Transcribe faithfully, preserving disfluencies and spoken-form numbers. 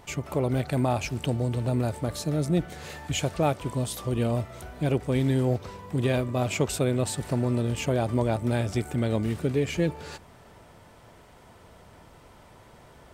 Sokkal, amelyeken más úton, módon nem lehet megszerezni, és hát látjuk azt, hogy az Európai Unió, ugye bár sokszor én azt szoktam mondani, hogy saját magát nehezíti meg a működését,